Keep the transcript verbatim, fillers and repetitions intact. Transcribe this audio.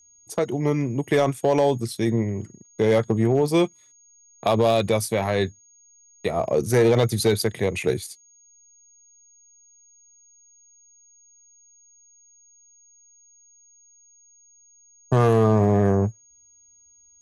Zeit um einen nuklearen Fallout, deswegen wäre Jacke wie Hose. Aber das wäre halt, ja, sehr, relativ selbsterklärend schlecht. Äh,